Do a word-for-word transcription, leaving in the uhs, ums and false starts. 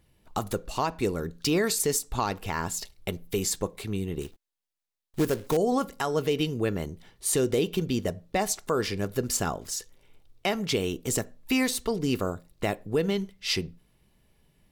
of the popular Dear Sis podcast and Facebook community. With a goal of elevating women so they can be the best version of themselves, M J is a fierce believer that women should